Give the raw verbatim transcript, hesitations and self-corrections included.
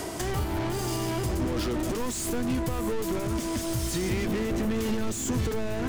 Может, просто непогода теребит меня с утра,